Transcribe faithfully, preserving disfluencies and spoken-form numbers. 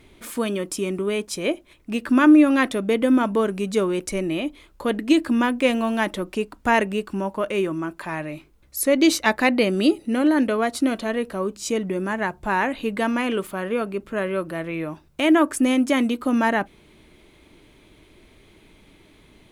fwenyo tiend weche, gik mamiyo ng'ato bedo mabor gi jowetene, kod gik ma geng'o ng'ato kik par gik moko e yo makare. Swedish Academy nolando wachno tarik auchiel dwe mar apar higa ma eluf ariyo gi prariyo gariyo. Enox ne en jandiko mar